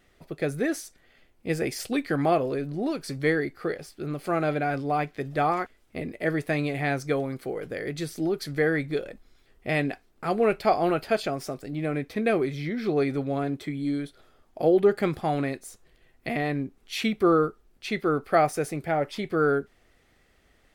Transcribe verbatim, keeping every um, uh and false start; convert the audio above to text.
because this is a sleeker model. It looks very crisp. In the front of it, I like the dock and everything it has going for it there. It just looks very good. And I want to talk, I want to touch on something. You know, Nintendo is usually the one to use older components and cheaper, cheaper processing power, cheaper